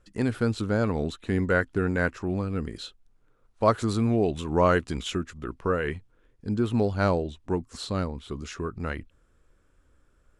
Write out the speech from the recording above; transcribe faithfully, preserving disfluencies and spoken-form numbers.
inoffensive animals came back their natural enemies. Foxes and wolves arrived in search of their prey, and dismal howls broke the silence of the short night.